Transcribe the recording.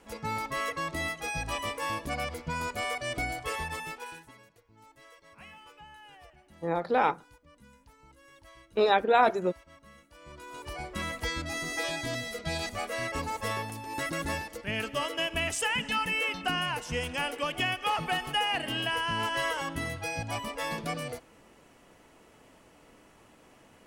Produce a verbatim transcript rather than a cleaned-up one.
Ja, klar. Ja, klar, diese Perdóneme, señorita, si en algo llego a ofenderla.